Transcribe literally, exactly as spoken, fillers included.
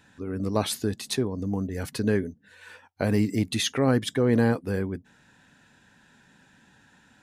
in the last thirty-two on the Monday afternoon. And he, he describes going out there with